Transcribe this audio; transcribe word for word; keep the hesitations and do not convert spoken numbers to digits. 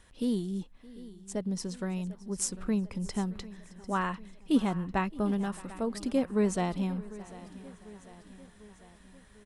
He, said Missus Vrain, with supreme contempt. Why, he hadn't backbone enough for folks to get riz at him.